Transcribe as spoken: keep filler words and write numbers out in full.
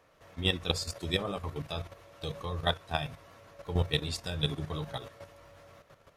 Mientras estudiaba en la facultad, tocó ragtime como pianista en el grupo local.